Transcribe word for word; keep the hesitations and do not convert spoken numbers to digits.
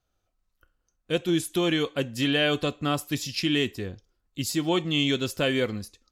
Эту историю отделяют от нас тысячелетия, и сегодня ее достоверность